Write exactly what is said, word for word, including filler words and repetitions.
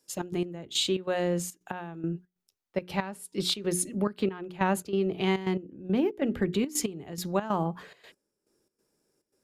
something that she was um, the cast. She was working on casting and may have been producing as well.